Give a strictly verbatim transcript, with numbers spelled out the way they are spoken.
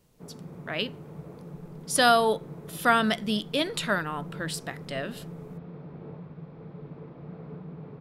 right? So from the internal perspective,